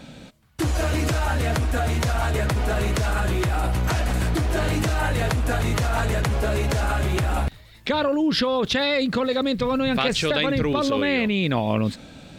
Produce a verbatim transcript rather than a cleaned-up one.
Tutta l'Italia, tutta l'Italia, tutta l'Italia, tutta l'Italia, tutta l'Italia, tutta l'Italia. Caro Lucio, c'è in collegamento con noi anche Faccio Stefano Impallomeni. No, non